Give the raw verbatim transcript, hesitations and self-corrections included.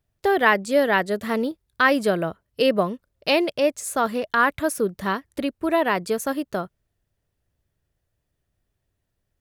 ତ ରାଜ୍ୟ ରାଜଧାନୀ ଆଇଜଲ ଏବଂ ଏନ୍ ଏଚ୍ ଶହେ ଆଠ ସୁଦ୍ଧା ତ୍ରିପୁରା ରାଜ୍ୟ ସହିତ